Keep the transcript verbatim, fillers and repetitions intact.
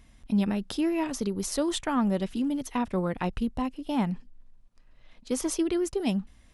and yet my curiosity was so strong that a few minutes afterward I peeped back again, just to see what it was doing.